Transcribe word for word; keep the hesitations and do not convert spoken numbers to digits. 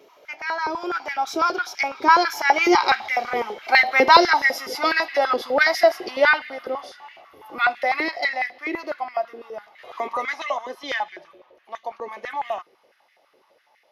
de cada uno de nosotros en cada salida al terreno, respetar las decisiones de los jueces y árbitros, mantener el espíritu de combatividad. Compromiso de los jueces y árbitros. Nos comprometemos a